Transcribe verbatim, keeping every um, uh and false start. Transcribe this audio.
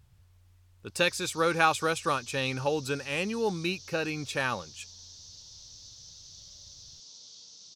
The Texas Roadhouse restaurant chain holds an annual meat cutting challenge.